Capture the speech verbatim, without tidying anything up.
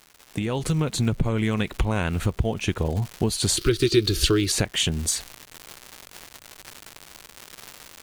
The ultimate Napoleonic plan for Portugal was to split it into three sections.